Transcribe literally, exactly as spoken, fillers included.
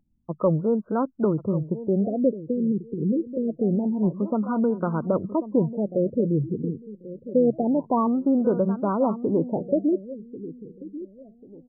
Cổng Rainplot đổi thưởng trực tuyến đã được xây dựng tại nước ta từ năm hai nghìn không trăm hai mươi và hoạt động phát triển cho tới thời điểm hiện tại. G tám mươi tám Vin được đánh giá là sự lựa chọn tốt nhất.